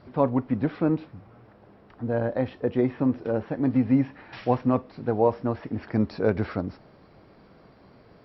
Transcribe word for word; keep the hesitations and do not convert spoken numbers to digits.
thought would be different. The adjacent uh, segment disease was not, there was no significant uh, difference.